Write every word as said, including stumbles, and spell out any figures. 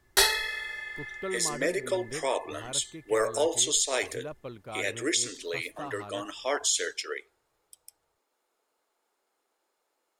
His medical problems were also cited. He had recently undergone heart surgery.